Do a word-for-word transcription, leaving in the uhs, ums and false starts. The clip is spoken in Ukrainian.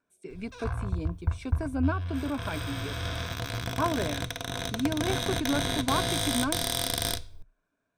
від пацієнтів, що це занадто дорога дієта. Але її легко підлаштувати під наш